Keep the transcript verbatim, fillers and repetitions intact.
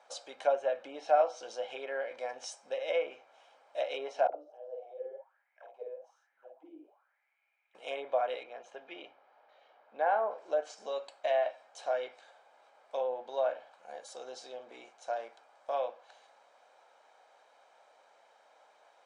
because at B's house there's a hater against the A. At A's house there's a hater against the B. An antibody against the B. Now let's look at type O blood. Alright, so this is going to be type O.